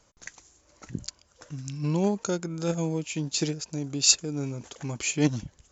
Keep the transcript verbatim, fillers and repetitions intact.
ну когда очень интересная беседа на том общении